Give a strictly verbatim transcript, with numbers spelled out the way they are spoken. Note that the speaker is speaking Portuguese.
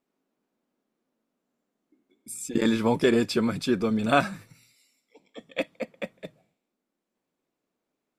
Se eles vão querer te, te dominar.